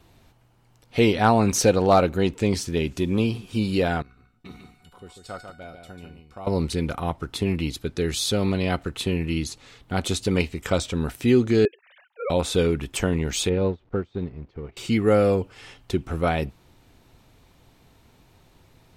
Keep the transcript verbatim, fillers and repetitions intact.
Hey, Alan said a lot of great things today, didn't he? He, uh, of course, talked about turning problems into opportunities, but there's so many opportunities, not just to make the customer feel good, but also to turn your salesperson into a hero, to provide